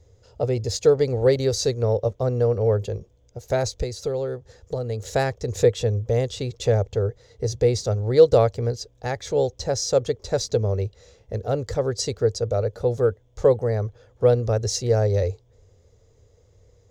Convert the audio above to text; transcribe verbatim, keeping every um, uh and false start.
of a disturbing radio signal of unknown origin. A fast-paced thriller blending fact and fiction, Banshee Chapter is based on real documents, actual test subject testimony, and uncovered secrets about a covert program run by the C I A.